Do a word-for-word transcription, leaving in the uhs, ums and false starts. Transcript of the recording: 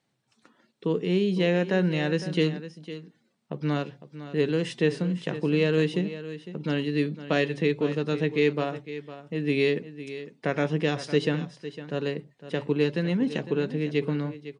তো এই জায়গাটার নিয়ারেস্ট যে আপনার রেলওয়ে স্টেশন চাকুলিয়া রয়েছে, আপনারা যদি বাইরে থেকে কলকাতা থেকে বা এদিকে টাটা থেকে আসতে চান তাহলে চাকুলিয়াতে নেমে চাকুলিয়া থেকে যে কোনো